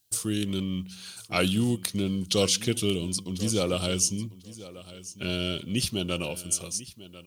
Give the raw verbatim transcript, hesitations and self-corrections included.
Free, einen Ayuk, einen George Kittle und, und wie sie alle heißen, äh, nicht mehr in deiner Offense hast.